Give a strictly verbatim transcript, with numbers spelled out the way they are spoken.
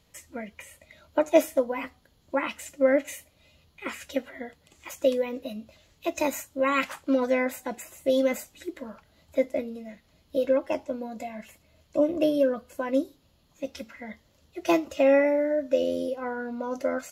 Waxworks. What is the wax Waxworks? asked Kipper as they went in. It has waxed models of famous people, said Alina. They look at the models. Don't they look funny? said Kipper. You can tell they are models